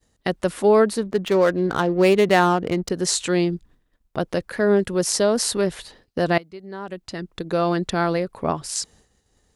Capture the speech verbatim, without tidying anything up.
At the fords of the Jordan I waded out into the stream, but the current was so swift that I did not attempt to go entirely across.